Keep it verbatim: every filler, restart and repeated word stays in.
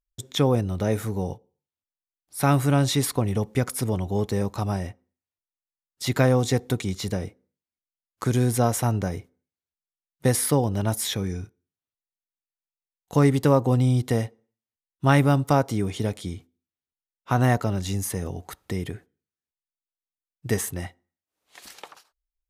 じゅっちょうえんの大富豪、サンフランシスコにろっぴゃくつぼの豪邸を構え、自家用ジェット機いちだい、クルーザーさんだい、別荘をななつ所有。恋人はごにんいて、毎晩パーティーを開き、華やかな人生を送っている。ですね。